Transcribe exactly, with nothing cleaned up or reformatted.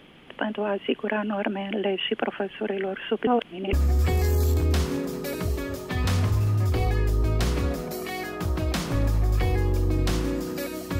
pentru a asigura normele și profesorilor subordini.